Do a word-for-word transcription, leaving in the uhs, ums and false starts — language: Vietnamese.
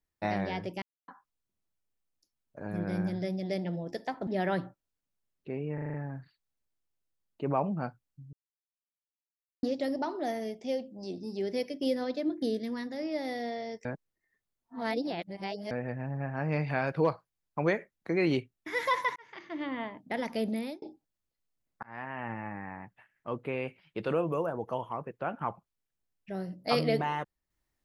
càng dài thì càng à, nhìn lên nhìn lên nhìn lên đồng hồ TikTok bây giờ rồi. Cái cái bóng hả? Vậy trên cái bóng là theo dựa theo cái kia thôi chứ mất gì liên quan tới uh, hoa lý giải rồi. Thua không biết cái cái gì. Đó là cây nến. À ok, vậy tôi đối với bố bạn một câu hỏi về toán học. Rồi, ê, âm được. ba